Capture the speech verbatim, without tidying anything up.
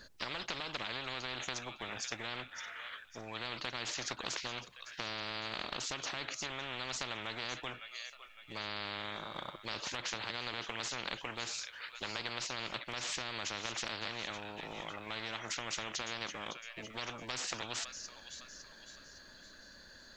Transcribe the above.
عملت اللي اقدر عليه اللي هو زي الفيسبوك والانستجرام، وده قلت لك على التيك توك اصلا. فاثرت حاجات كتير منه، ان انا مثلا لما اجي اكل ما ما اتفرجش على حاجه انا باكل، مثلا اكل بس. لما اجي مثلا اتمشى ما اشغلش اغاني، او لما اجي راح مشوار ما اشغلش اغاني، ابقى برضه بس ببص